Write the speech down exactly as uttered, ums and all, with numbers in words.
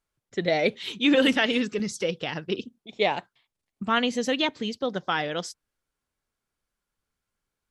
today. You really thought he was going to stay Gabby? Yeah. Bonnie says, oh yeah, please build a fire. It'll